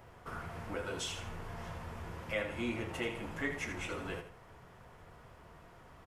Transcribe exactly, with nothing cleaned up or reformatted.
with us, and he had taken pictures of the